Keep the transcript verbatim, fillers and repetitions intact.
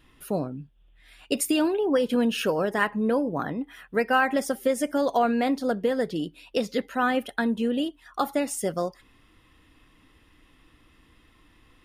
form. It's the only way to ensure that no one, regardless of physical or mental ability, is deprived unduly of their civil